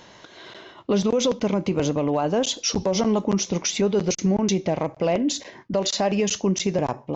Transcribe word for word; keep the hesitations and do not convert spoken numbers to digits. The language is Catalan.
Les dues alternatives avaluades suposen la construcció de desmunts i terraplens d'alçàries considerables.